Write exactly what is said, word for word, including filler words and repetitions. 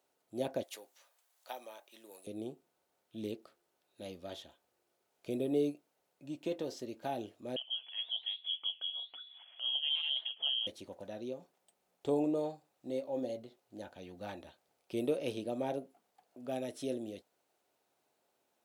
nyaka chop kama iluonge ni Lake Naivasha. Kendo ne giketo sirikal mar chiko kod ariyo, tong' no ne omed nyaka Uganda. Kendo e higa mar gana achiel mia